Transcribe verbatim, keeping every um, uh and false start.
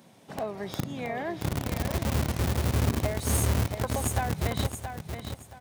Over here, there's purple starfish.